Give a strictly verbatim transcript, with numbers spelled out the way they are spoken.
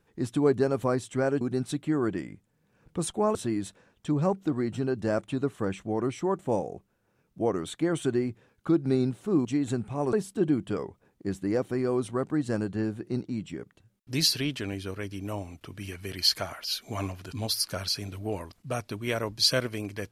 is to identify strategic food insecurity. Pasquale sees to help the region adapt to the freshwater shortfall. Water scarcity could mean food. And Paulo Steduto is the F A O's representative in Egypt. This region is already known to be a very scarce, one of the most scarce in the world. But we are observing that